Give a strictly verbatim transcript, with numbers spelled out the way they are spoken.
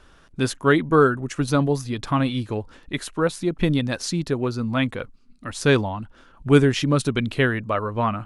This great bird, which resembles the Etana eagle, expressed the opinion that Sita was in Lanka, or Ceylon, whither she must have been carried by Ravana.